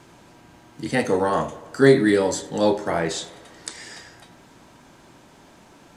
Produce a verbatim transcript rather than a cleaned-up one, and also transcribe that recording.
You can't go wrong. Great reels, low price.